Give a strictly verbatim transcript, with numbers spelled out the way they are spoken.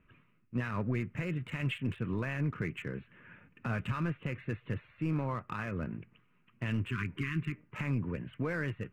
Now, we paid attention to the land creatures. Uh, Thomas takes us to Seymour Island and gigantic penguins. Where is it,